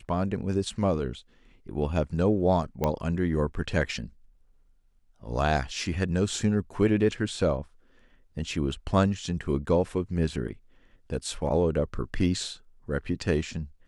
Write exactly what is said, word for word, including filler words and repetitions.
correspondent with its mothers, it will have no want while under your protection." Alas, she had no sooner quitted it herself than she was plunged into a gulf of misery that swallowed up her peace, reputation,